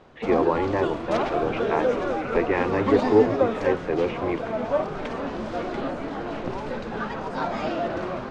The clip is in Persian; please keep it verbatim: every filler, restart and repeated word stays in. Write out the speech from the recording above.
خیابانی نگفتم صداش قطع، وگرنه یه بغضی ته صداش میبود.